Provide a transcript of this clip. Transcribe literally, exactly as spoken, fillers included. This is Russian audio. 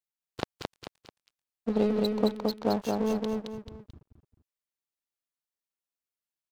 Время сколько спрашиваю?